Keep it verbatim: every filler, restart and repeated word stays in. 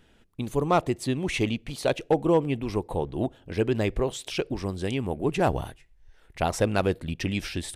Informatycy musieli pisać ogromnie dużo kodu, żeby najprostsze urządzenie mogło działać. Czasem nawet liczyli wszystko